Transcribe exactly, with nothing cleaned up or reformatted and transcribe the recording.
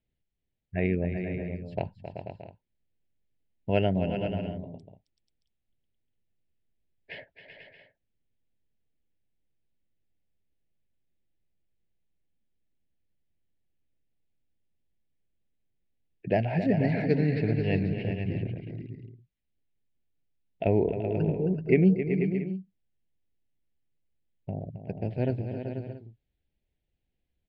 ايوه ايوه أيوة، صح صح صح. ولا انا ولا انا. ده انا حاسس ان هي حاجه دنيا سمير غانم مش عارف ليه. او او أو- ايمي ايمي. اه، كانت